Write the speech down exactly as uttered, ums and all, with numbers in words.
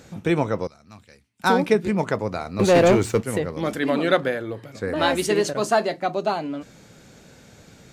Primo Capodanno, ok. Ah, anche il primo Capodanno, vero? Sì, giusto, il primo sì. Capodanno. Il matrimonio era bello, però. Sì. Beh, ma vi siete sposati a Capodanno?